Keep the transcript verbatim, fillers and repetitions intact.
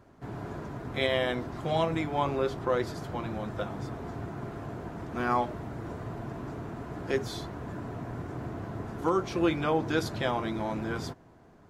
and quantity one list price is twenty-one thousand. Now, it's virtually no discounting on this.